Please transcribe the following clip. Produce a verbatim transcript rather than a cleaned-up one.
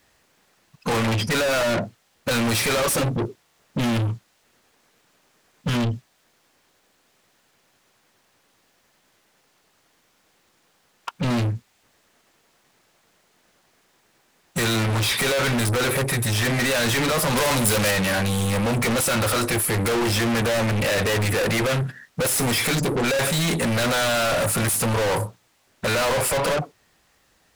هو المشكلة المشكلة أصلا في- مم. مم. مم. المشكلة بالنسبة لي في حتة الجيم دي، أنا الجيم ده أصلا بروحه من زمان، يعني ممكن مثلا دخلت في جو الجيم ده من إعدادي تقريبا. بس مشكلتي كلها فيه إن أنا في الاستمرار، اللي أنا أروح فترة